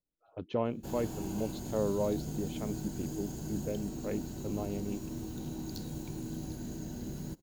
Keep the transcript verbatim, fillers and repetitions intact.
A giant python once terrorized the Ashanti people, who then prayed to Nyame.